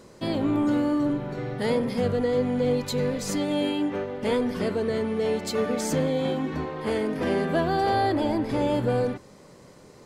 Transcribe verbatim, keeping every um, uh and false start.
And heaven and nature sing, and heaven and nature sing, and heaven and heaven